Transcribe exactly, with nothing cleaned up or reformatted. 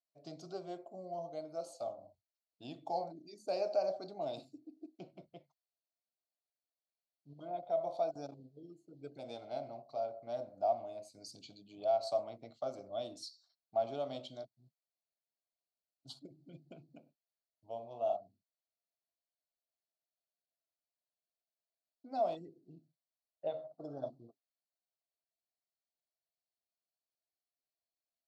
Tem tudo a ver com organização. E com isso aí é tarefa de mãe. Mãe acaba fazendo isso, dependendo, né? Não, claro que não é da mãe, assim, no sentido de, ah, sua mãe tem que fazer, não é isso. Mas geralmente, né? Vamos lá. Não, ele, é, por exemplo,